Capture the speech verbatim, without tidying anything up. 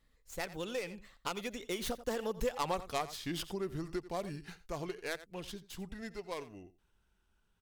Sir বললেন আমি যদি এই সপ্তাহের মধ্যে আমার কাজ শেষ করে ফেলতে পারি তাহলে এক মাসের ছুটি নিতে পারবো।